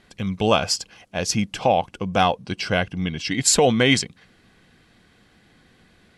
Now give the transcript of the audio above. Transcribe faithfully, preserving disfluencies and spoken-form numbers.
and blessed as he talked about the tract ministry. It's so amazing.